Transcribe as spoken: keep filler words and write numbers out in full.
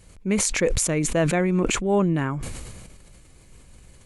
Miss Tripp says they're very much worn now.